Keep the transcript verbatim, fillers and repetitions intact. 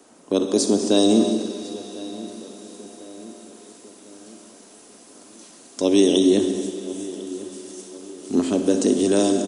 والقسم الثاني طبيعية محبة إجلال